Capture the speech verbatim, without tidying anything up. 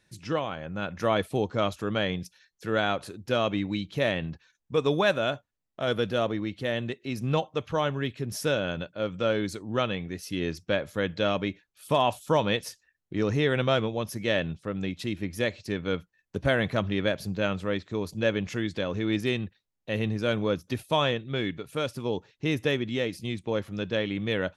It's dry, and that dry forecast remains throughout Derby weekend. But the weather over Derby weekend is not the primary concern of those running this year's Betfred Derby. Far from it. You'll hear in a moment once again from the chief executive of the parent company of Epsom Downs Racecourse, Nevin Truesdale, who is in, in his own words, defiant mood. But first of all, here's David Yates, newsboy from the Daily Mirror,